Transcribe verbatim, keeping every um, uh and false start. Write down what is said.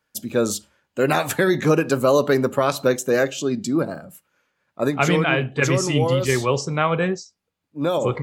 because they're not very good at developing the prospects they actually do have. I think. I Jordan, mean, I, have Jordan you seen Morris, D J Wilson nowadays? No. Looking